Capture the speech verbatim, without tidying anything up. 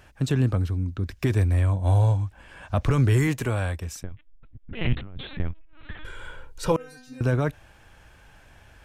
현철님 방송도 듣게 되네요. 어, 앞으로 매일 들어야겠어요. 매일 들어주세요. 서울에서 지내다가